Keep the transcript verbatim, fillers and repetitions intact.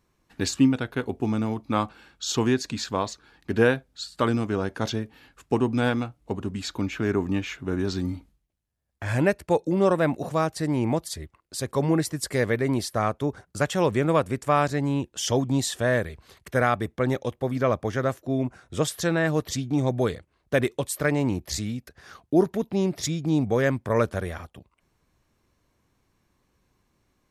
Nesmíme také opomenout na Sovětský svaz, kde Stalinovi lékaři v podobném období skončili rovněž ve vězení. Hned po únorovém uchvácení moci se komunistické vedení státu začalo věnovat vytváření soudní sféry, která by plně odpovídala požadavkům zostřeného třídního boje, tedy odstranění tříd, urputným třídním bojem proletariátu.